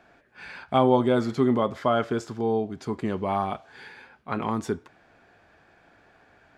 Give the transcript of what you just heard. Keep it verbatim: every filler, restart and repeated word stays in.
Uh, well, guys, we're talking about the Fyre Festival. We're talking about unanswered